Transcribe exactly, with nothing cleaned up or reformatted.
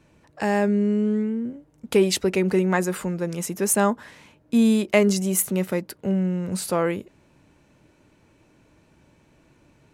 Um, que aí expliquei um bocadinho mais a fundo da minha situação. E antes disso tinha feito um story